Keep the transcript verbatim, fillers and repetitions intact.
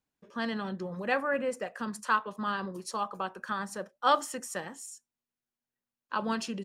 planning on doing, whatever it is that comes top of mind when we talk about the concept of success, I want you to